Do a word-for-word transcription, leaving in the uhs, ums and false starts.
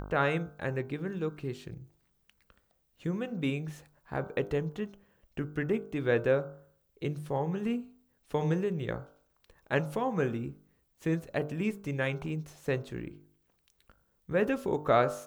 time, and a given location. Human beings have attempted to predict the weather informally for millennia, and formally since at least the nineteenth century. Weather forecasts